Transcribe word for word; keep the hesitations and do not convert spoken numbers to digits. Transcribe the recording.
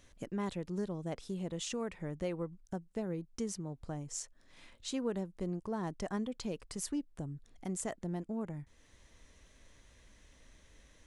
It mattered little that he had assured her they were a very dismal place. She would have been glad to undertake to sweep them and set them in order.